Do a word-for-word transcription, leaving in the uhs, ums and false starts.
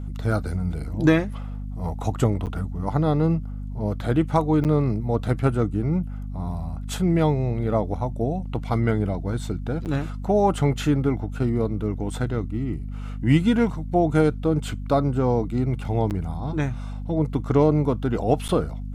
돼야 되는데요. 네. 어, 걱정도 되고요. 하나는 어, 대립하고 있는 뭐 대표적인 어, 친명이라고 하고 또 반명이라고 했을 때 네. 그 정치인들, 국회의원들 그 세력이 위기를 극복했던 집단적인 경험이나 네. 혹은 또 그런 것들이 없어요.